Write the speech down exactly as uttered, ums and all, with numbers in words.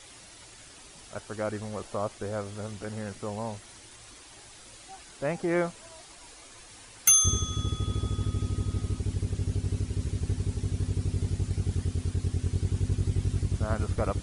I forgot even what sauce they have. I haven't been here in so long. Thank you. Now I just gotta